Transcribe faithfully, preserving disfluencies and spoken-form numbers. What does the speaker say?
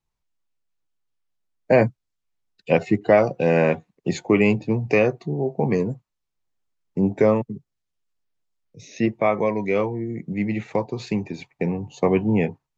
É, é ficar, é, escolher entre um teto ou comer, né? Então, se paga o aluguel, vive de fotossíntese, porque não sobra dinheiro.